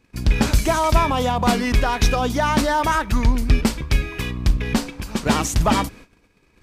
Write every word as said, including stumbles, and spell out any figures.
Голова моя болит так, что я не могу. Раз, два.